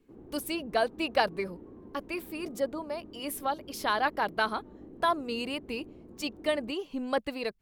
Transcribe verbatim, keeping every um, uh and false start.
ਤੁਸੀਂ ਗ਼ਲਤੀ ਕਰਦੇ ਹੋ ਅਤੇ ਫਿਰ ਜਦੋਂ ਮੈਂ ਇਸ ਵੱਲ ਇਸ਼ਾਰਾ ਕਰਦਾ ਹਾਂ ਤਾਂ ਮੇਰੇ 'ਤੇ ਚੀਕਣ ਦੀ ਹਿੰਮਤ ਵੀ ਰੱਖੋ।